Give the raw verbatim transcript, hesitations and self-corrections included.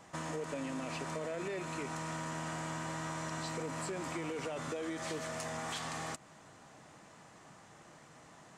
Вот они, наши параллельки. Струбцинки лежат. Давид тут